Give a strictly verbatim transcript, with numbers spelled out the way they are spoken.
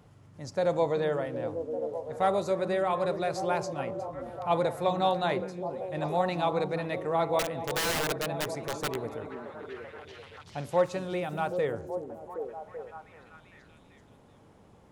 instead of over there right now. If I was over there, I would have left last night. I would have flown all night. In the morning, I would have been in Nicaragua, and tomorrow I would have been in Mexico City with her. Unfortunately, I'm not there.